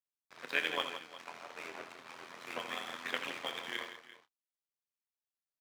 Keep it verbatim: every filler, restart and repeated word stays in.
Has anyone from a criminal point of view